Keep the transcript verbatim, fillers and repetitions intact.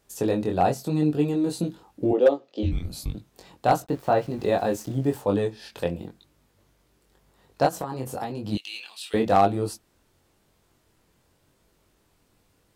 exzellente Leistungen bringen müssen oder gehen müssen. Das bezeichnet er als liebevolle Strenge. Das waren jetzt einige Ideen aus Ray Dalios